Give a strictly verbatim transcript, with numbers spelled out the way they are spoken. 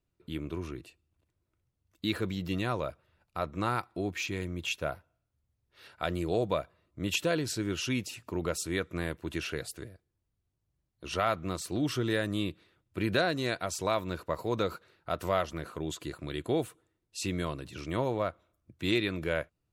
им дружить. Их объединяла одна общая мечта. Они оба мечтали совершить кругосветное путешествие. Жадно слушали они предания о славных походах отважных русских моряков Семена Дежнева, Беринга